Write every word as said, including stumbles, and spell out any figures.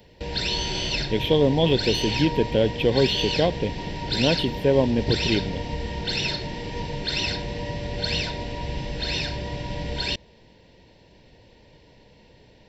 Якщо ви можете сидіти та чогось чекати, значить це вам не потрібно.